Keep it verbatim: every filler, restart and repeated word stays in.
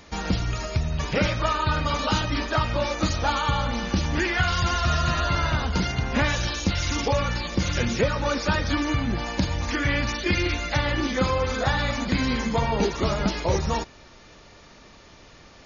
Hey barman, laat die dak openstaan. Ja, het wordt een heel mooi seizoen. Christy en Jolijn, die mogen ook nog...